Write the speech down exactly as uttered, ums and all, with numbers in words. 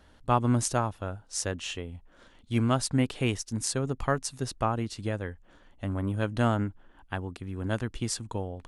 "Baba Mustapha," said she, "you must make haste and sew the parts of this body together, and when you have done I will give you another piece of gold."